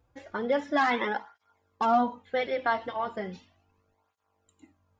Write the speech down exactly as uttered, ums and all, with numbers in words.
On this line are operated by Northern.